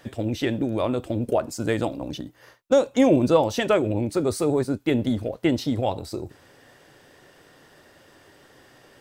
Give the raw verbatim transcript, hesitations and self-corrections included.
铜线路啊、那铜管之类这种东西。那因为我们知道，现在我们这个社会是电地化、电气化的社会。